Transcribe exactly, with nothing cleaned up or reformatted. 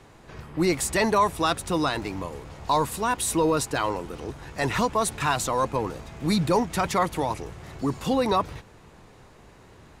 We extend our flaps to landing mode. Our flaps slow us down a little and help us pass our opponent. We don't touch our throttle. We're pulling up